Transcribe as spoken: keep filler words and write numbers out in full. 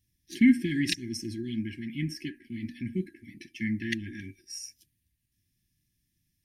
Two ferry services run between Inskip Point and Hook Point during daylight hours.